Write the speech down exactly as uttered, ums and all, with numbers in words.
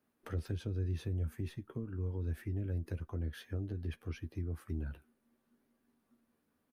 Proceso de diseño físico luego define la interconexión del dispositivo final.